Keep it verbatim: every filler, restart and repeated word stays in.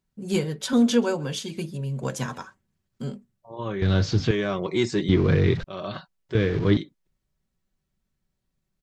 也称之为我们是一个移民国家吧。嗯。哦，原来是这样，我一直以为，呃，对，我以